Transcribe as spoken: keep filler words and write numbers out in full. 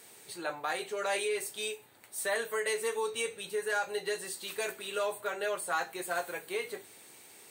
लंबाई चौड़ाई है इसकी, सेल्फ एडेसिव होती है, पीछे से आपने जस्ट स्टिकर पील ऑफ करने और साथ के साथ रख के